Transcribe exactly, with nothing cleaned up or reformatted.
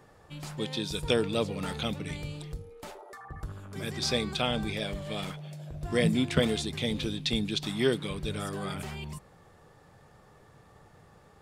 which is the third level in our company. At the same time, we have uh, brand new trainers that came to the team just a year ago that are uh,